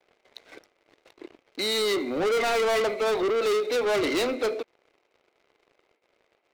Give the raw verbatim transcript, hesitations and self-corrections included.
ఈ మూడు నాలుగు వాళ్ళంతా గురువులు అయితే వాళ్ళు ఏం తత్వం